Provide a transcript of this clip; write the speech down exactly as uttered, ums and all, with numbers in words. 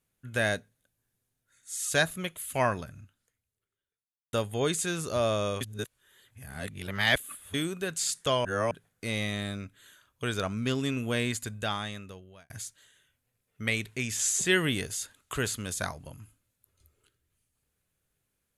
that Seth MacFarlane, the voices of the yeah, dude that starred in what is it, A Million Ways to Die in the West, made a serious Christmas album.